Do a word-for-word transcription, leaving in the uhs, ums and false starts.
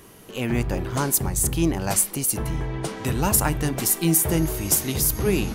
area to enhance my skin elasticity. The last item is Instant Facelift Spray.